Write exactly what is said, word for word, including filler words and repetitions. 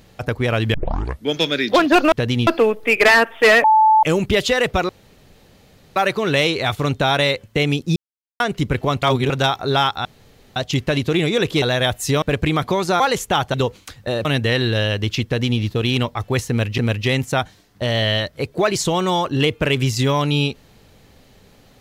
qui a Radio Bianco. Buon pomeriggio. Buongiorno cittadini a tutti, grazie. È un piacere parlare con lei e affrontare temi importanti per quanto riguarda la città di Torino. Io le chiedo la reazione per prima cosa, qual è stata la reazione del, dei cittadini di Torino a questa emergenza eh, e quali sono le previsioni